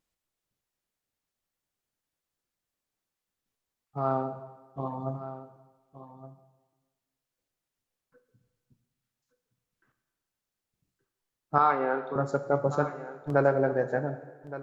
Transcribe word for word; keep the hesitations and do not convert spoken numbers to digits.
हाँ हाँ हाँ हाँ। हाँ यार, थोड़ा सबका पसंद अलग अलग रहता है ना।